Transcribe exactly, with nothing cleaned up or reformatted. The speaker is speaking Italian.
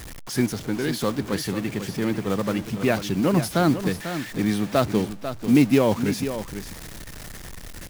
senza spendere i soldi, poi se vedi che effettivamente quella roba lì ti piace nonostante il risultato mediocre